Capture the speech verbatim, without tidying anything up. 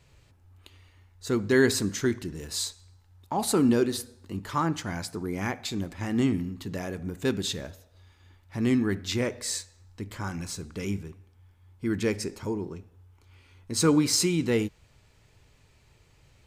So there is some truth to this. Also notice in contrast the reaction of Hanun to that of Mephibosheth. Hanun rejects the kindness of David. He rejects it totally. And so we see they